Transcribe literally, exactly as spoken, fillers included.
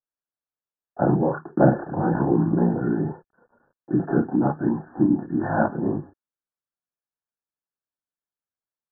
I walked back to my home, Mary, because nothing seemed to be happening.